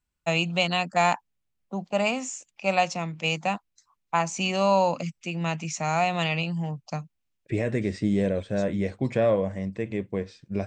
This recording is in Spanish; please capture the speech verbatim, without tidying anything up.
David, ven acá. ¿Tú crees que la champeta ha sido estigmatizada de manera injusta? Fíjate que sí era, o sea, y he escuchado a gente que pues la